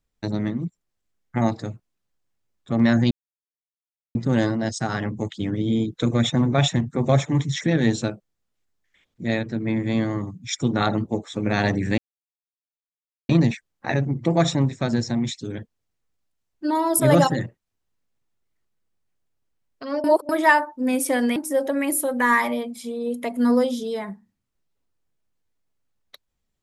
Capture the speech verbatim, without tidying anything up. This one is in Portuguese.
mais ou menos. Pronto, tô me aventurando nessa área um pouquinho e tô gostando bastante, porque eu gosto muito de escrever, sabe? E aí eu também venho estudado um pouco sobre a área de vendas, aí eu tô gostando de fazer essa mistura. Nossa, E legal. você? Como eu já mencionei antes, eu também sou da área de tecnologia.